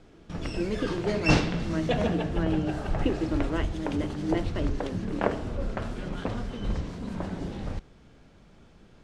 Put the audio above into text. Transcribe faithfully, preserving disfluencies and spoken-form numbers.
To make it easier, my my hand is, my cube is on the right, my left, left side is the right.